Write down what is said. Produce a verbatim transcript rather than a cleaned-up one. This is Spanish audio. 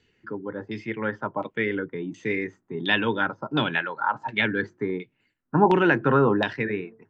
como por así decirlo, esa parte de lo que dice este Lalo Garza. No, Lalo Garza, que hablo este. No me acuerdo el actor de doblaje de, de